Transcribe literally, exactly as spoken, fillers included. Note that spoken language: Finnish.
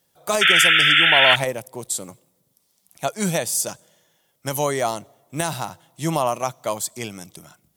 kaiken sen, mihin Jumala on heidät kutsunut. Ja yhdessä me voidaan nähdä Jumalan rakkaus ilmentymään.